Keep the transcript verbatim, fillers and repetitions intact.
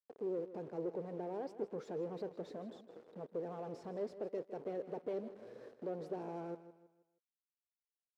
i tancar el document d'abast i prosseguir amb les actuacions. No podem avançar més perquè també depèn doncs, de